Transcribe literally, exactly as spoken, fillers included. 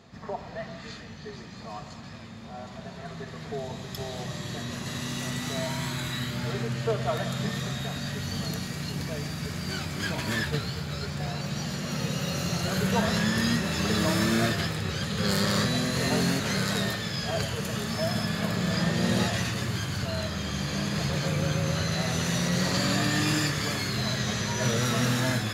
crop next in two weeks' time, um, and then we have a bit of a pause before and, uh, there is a certain direction for the chance to be made. It's not good now. So we've got a pretty long way.